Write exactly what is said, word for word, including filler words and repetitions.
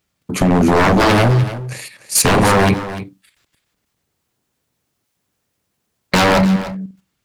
Último jogo, né? Seu gol, hein?